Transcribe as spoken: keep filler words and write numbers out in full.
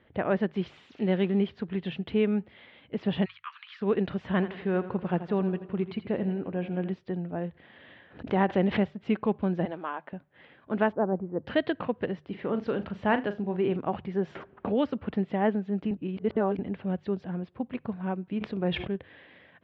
Der äußert sich in der Regel nicht zu politischen Themen, ist wahrscheinlich auch nicht so interessant für Kooperationen mit PolitikerInnen oder JournalistInnen, weil der hat seine feste Zielgruppe und seine Marke. Und was aber diese dritte Gruppe ist, die für uns so interessant ist und wo wir eben auch dieses große Potenzial sind, sind die, die ein informationsarmes Publikum haben, wie zum Beispiel